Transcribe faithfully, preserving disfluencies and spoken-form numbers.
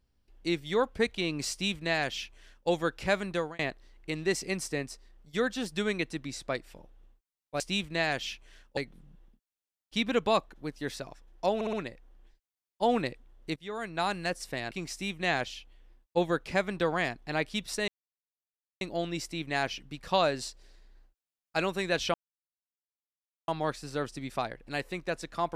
If you're picking Steve Nash over Kevin Durant in this instance, you're just doing it to be spiteful. Like Steve Nash, like, keep it a buck with yourself. Own it. Own it. If you're a non-Nets fan, picking Steve Nash over Kevin Durant, and I keep saying only Steve Nash because I don't think that Sean Marks deserves to be fired. And I think that's a compromise